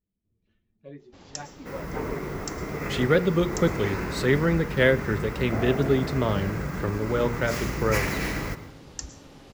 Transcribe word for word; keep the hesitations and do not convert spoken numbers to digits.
That is exactly what happened. She read the book quickly, savoring the characters that came vividly to mind from the well-crafted prose.